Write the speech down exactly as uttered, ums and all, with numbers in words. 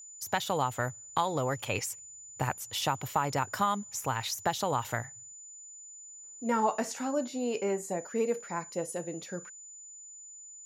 Special offer, all lowercase. That's shopify.com slash special offer. Now, astrology is a creative practice of interpreting